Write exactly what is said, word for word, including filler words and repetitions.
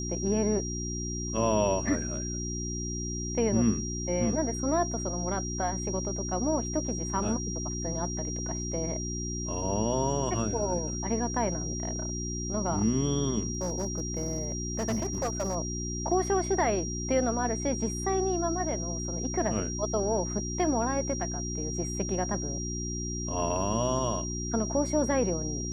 って言えるああ、はいはいはい。っていううのん、で、うなんん。でその後そのもらった仕事とかも一記事3はい。万とか普通にあったりとかして、ああ、結はいはいは構い。ありがたいなみたいなのうがーん。そう多くて、だから結うん。構その交渉次第っていうのもあるし、実際に今までのそのいくらのはい。仕事を振ってもらえてたかっていう実績が多分ああ。その交渉材料に